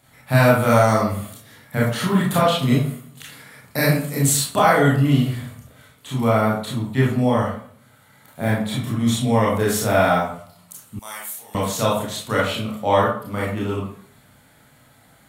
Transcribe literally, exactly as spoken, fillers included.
have, um, have truly touched me and inspired me to, uh, to give more and to produce more of this uh, my form of self-expression. Art might be a little